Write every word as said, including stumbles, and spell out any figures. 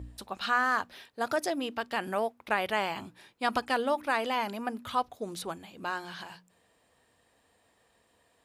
สุขภาพแล้วก็จะมีประกันโรคร้ายแรงอย่างประกันโรคร้ายแรงนี่มันครอบคลุมส่วนไหนบ้างอะคะ